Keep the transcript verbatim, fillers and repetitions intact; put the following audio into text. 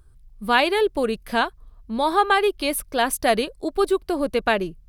Viral পরীক্ষা মহামারী case ক্লাস্টারে উপযুক্ত হতে পারে।